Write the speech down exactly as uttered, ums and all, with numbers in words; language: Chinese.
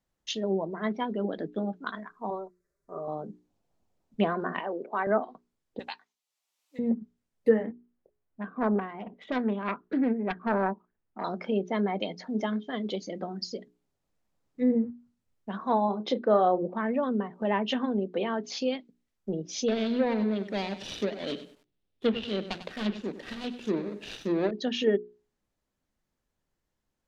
是我妈教给我的做法，然后呃，你要买五花肉，对吧？嗯，对，然后买蒜苗，然后呃可以再买点葱姜蒜这些东西。嗯然后这个五花肉买回来之后，你不要切，你先用那个水，就是把它煮开煮熟，就是